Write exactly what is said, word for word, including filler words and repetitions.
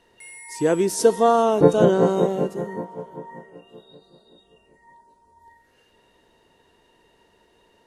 si avesse fatta nata,